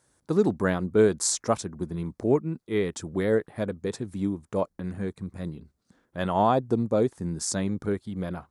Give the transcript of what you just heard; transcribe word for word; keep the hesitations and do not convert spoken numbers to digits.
The little brown bird strutted with an important air to where it had a better view of Dot and her companion, and eyed them both in the same perky manner.